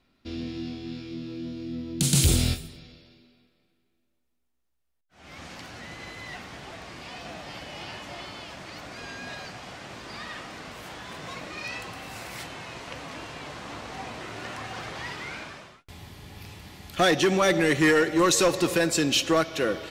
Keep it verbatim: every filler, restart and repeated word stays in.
Hi, Jim Wagner here, your self-defense instructor.